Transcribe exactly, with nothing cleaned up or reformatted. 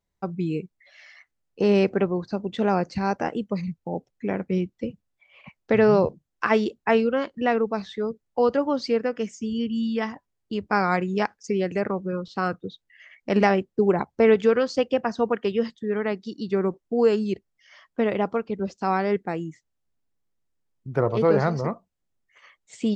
bien. Eh, pero me gusta mucho la bachata y pues el pop, claramente. Ujú. Pero hay, hay una, la agrupación, otro concierto que sí iría y pagaría sería el de Romeo Santos, el de Aventura. Pero yo no sé qué pasó porque ellos estuvieron aquí y yo no pude ir, pero era porque no estaba en el país. Te la pasas viajando, Entonces, ¿no? sí,